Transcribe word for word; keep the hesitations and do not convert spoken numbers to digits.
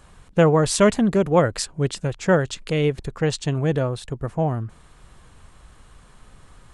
There were certain good works which the Church gave to Christian widows to perform.